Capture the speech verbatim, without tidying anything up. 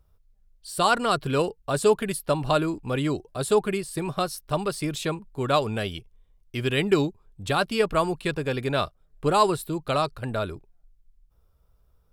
సారనాథ్లో అశోకుడి స్తంభాలు మరియు అశోకుడి సింహ స్తంభశీర్షం కూడా ఉన్నాయి, ఇవి రెండూ జాతీయ ప్రాముఖ్యత కలిగిన పురావస్తు కళాఖండాలు.